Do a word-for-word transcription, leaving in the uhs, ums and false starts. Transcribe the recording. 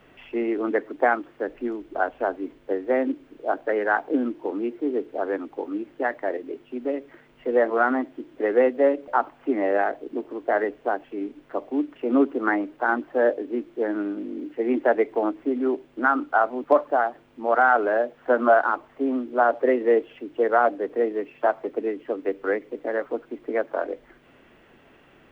și unde puteam să fiu așa zis prezent. Asta era în comisie, deci avem comisia care decide și regulamentul prevede abținerea, lucru care s-a și făcut și în ultima instanță, zic, în ședința de Consiliu, n-am avut forța morală să mă abțin la treizeci și ceva de treizeci și șapte treizeci și opt de proiecte care au fost câștigătoare.